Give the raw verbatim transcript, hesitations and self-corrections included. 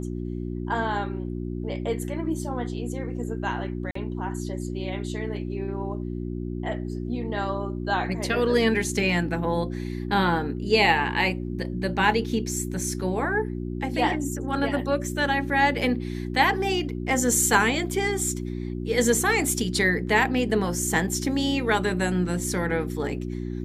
um, it's going to be so much easier because of that, like, brain plasticity. I'm sure that you, you know, that kind I totally of understand the whole, um, yeah, I, the, the body keeps the score, I think yes. is one yes. of the books that I've read. And that made, as a scientist, as a science teacher, that made the most sense to me rather than the sort of like